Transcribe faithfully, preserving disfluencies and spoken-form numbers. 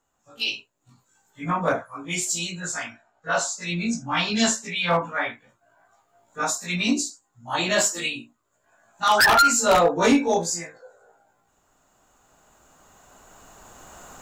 Okay. Remember, always change the sign. Plus three means minus three outright. Plus three means minus three. Now what is uh, y coefficient?